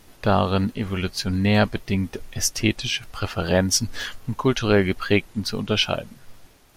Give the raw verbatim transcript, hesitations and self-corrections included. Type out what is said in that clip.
darin, evolutionär bedingte ästhetische Präferenzen von kulturell geprägten zu unterscheiden.